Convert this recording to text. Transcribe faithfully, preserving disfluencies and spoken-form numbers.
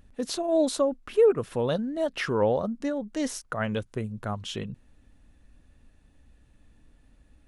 It's all so beautiful and natural until this kind of thing comes in.